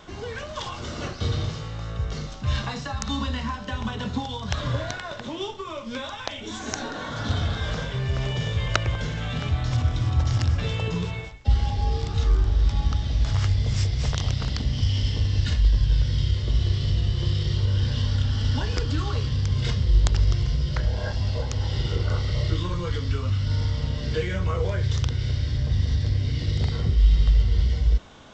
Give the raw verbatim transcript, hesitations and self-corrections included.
I saw a boob and a half down by the pool. Yeah, pool boob, nice! What are you doing? Just look like I'm doing. Taking out my wife.